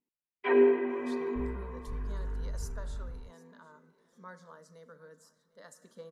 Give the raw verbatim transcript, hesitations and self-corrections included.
Actually improve the tree canopy, especially in um, marginalized neighborhoods. The S B K